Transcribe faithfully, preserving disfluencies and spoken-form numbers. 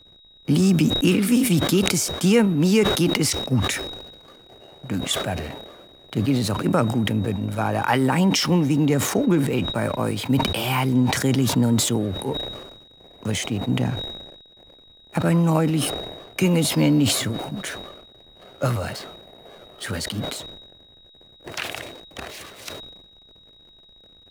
Liebe Ilvi, wie geht es dir? Mir geht es gut. Dösbaddel. Dir geht es auch immer gut in Büttenwale. Allein schon wegen der Vogelwelt bei euch. Mit Erlen, Trillichen und so. Oh, was steht denn da? Aber neulich ging es mir nicht so gut. Oh, was? So was gibt's?